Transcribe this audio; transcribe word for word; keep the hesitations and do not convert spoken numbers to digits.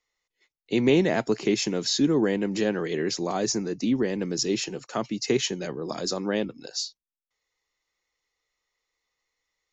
A main application of pseudorandom generators lies in the de-randomization of computation that relies on randomness.